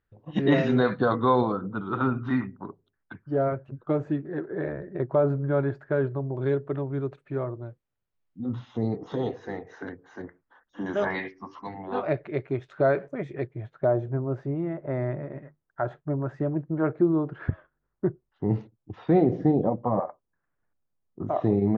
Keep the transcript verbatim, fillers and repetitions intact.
Yeah, Esse não é yeah. o pior gol, do- tipo. Yeah, tipo, consigo, é, é, é quase melhor este gajo não morrer para não vir outro pior, né? Sim, sim, sim, sim, sim. Se Não, fizer isto, o segundo não, melhor. é, que- é que este gajo, pois, é que este gajo mesmo assim é, é- acho que mesmo assim é muito melhor que os outros. Sim, sim, sim, opá. Ah, Sim,